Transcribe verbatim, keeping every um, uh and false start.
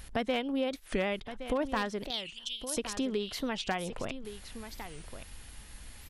By then, we had fared four thousand eight hundred sixty leagues from our starting point.